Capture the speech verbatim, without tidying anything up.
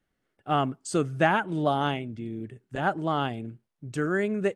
Um, so that line, dude, that line during the